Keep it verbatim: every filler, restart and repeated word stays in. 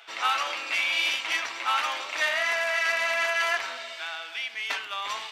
I don't need you, I don't care.